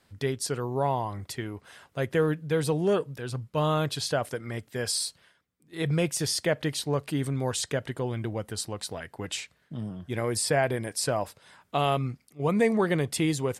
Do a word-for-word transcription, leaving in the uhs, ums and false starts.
dates that are wrong to like there there's a little there's a bunch of stuff that make this it makes the skeptics look even more skeptical into what this looks like, which mm. you know is sad in itself. Um, one thing we're going to tease with